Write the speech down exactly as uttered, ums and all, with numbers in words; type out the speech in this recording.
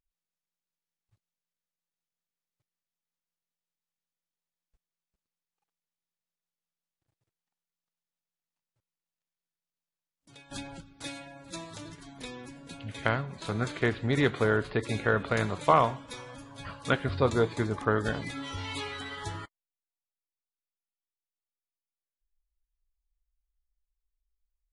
Okay, so in this case, media player is taking care of playing the file. I can still go through the program.